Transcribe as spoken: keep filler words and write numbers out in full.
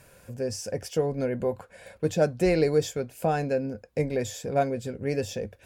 this extraordinary book, which I dearly wish would find an English language readership.